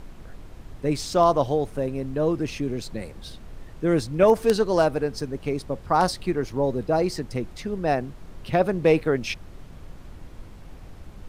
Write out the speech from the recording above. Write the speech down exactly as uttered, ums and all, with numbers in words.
They saw the whole thing and know the shooters' names. There is no physical evidence in the case, but prosecutors roll the dice and take two men, Kevin Baker and